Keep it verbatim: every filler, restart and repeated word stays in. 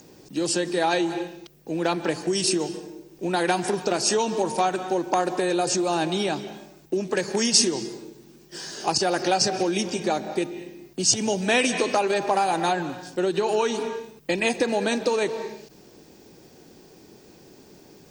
Yo sé que hay un gran prejuicio, una gran frustración por, far, por parte de la ciudadanía, un prejuicio hacia la clase política que hicimos mérito tal vez para ganarnos. Pero yo hoy, en este momento de